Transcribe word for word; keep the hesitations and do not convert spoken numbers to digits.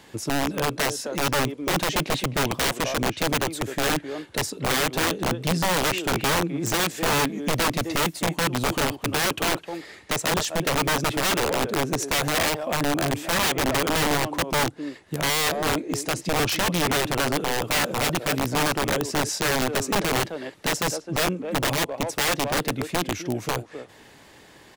sondern dass eben unterschiedliche biografische Motive dazu führen, dass Leute in diese Richtung gehen, sehr viel Identitätssuche, die Suche nach Bedeutung, das alles spielt eine wesentliche Rolle. Und es ist daher auch ein, ein Feld, wenn wir immer mal gucken, ja, ist das die Moschee, die Leute radikalisiert, oder ist es äh, das Internet? Das ist dann überhaupt die zweite, dritte, die vierte Stufe.